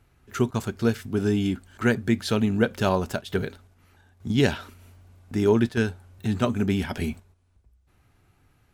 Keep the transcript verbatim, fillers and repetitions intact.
truck off a cliff with a great big sodding reptile attached to it. Yeah, the auditor is not going to be happy.